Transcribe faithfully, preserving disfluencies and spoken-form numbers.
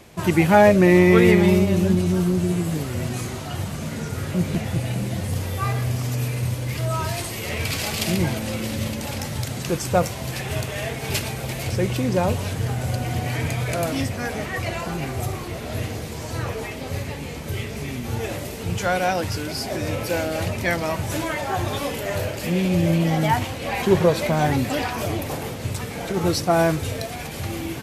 Keep behind me. What do you mean? mm. Good stuff. Say cheese out. Uh, Cheeseburger. Mm. You tried Alex's because it's uh, caramel. Mm. Churros time. Churros time.